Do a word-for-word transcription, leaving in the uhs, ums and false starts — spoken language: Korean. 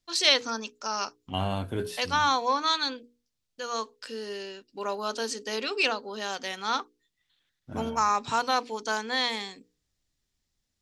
도시에 가니까 아, 그렇지. 내가 원하는 내가 그 뭐라고 해야 되지? 내륙이라고 해야 되나? 아, 뭔가 바다보다는